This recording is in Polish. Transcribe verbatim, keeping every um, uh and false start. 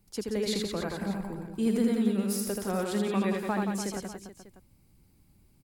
cieplejszych porach roku. Jedyny minus to to, że nie mogę chwalić się